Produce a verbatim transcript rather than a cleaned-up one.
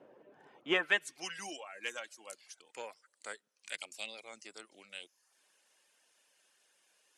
Je vetë zbuluar, le ta quajmë kështu. Po, ta, e kam thënë edhe rënë tjetër, unë